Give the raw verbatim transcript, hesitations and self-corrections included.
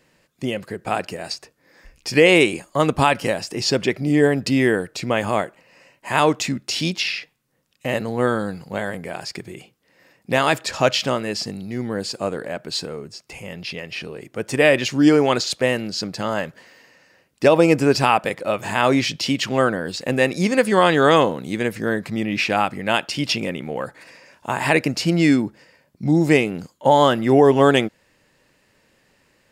the Emcrit Podcast. Today on the podcast, a subject near and dear to my heart, how to teach and learn laryngoscopy. Now, I've touched on this in numerous other episodes tangentially, but today I just really want to spend some time delving into the topic of how you should teach learners, and then even if you're on your own, even if you're in a community shop, you're not teaching anymore, uh, how to continue moving on your learning.